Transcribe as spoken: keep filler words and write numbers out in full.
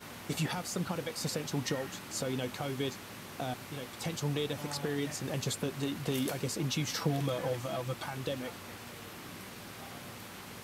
if you have some kind of existential jolt, so, you know, COVID, uh, you know, potential near-death experience, and, and just the, the, the, I guess, induced trauma of, of a pandemic,